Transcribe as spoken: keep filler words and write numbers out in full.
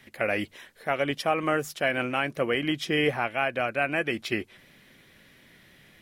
کړی. ښاغلي چالمرز چینل ناین ته ویلي چې هغه ډاډه نه دی چې